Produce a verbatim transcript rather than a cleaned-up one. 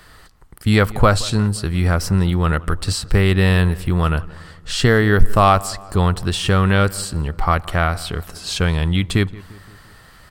If you have questions, if you have something you want to participate in, if you want to share your thoughts, go into the show notes in your podcast, or if this is showing on YouTube.